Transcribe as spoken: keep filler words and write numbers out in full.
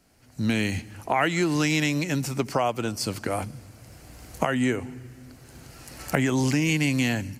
me. Are you leaning into the providence of God? Are you? Are you leaning in?